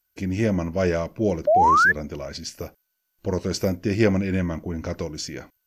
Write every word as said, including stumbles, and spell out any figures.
hieman vajaa puolet pohjois-irlantilaisista, protestanttien hieman enemmän kuin katolisia.